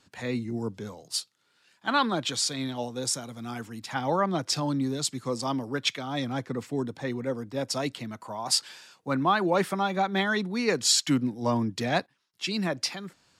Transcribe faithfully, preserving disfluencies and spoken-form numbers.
pay your bills. And I'm not just saying all this out of an ivory tower. I'm not telling you this because I'm a rich guy and I could afford to pay whatever debts I came across. When my wife and I got married, we had student loan debt. Jean had ten